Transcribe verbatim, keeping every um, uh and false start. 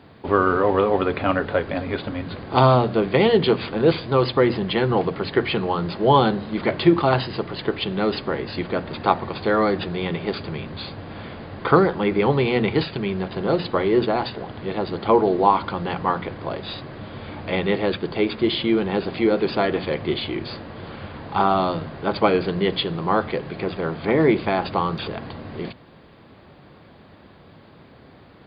over over over the counter type antihistamines? Uh, the advantage of, and this is nose sprays in general, the prescription ones. One, you've got two classes of prescription nose sprays. You've got the topical steroids and the antihistamines. Currently, the only antihistamine that's a nose spray is Astelin. It has a total lock on that marketplace. And it has the taste issue and has a few other side effect issues. Uh, that's why there's a niche in the market, because they're very fast onset. If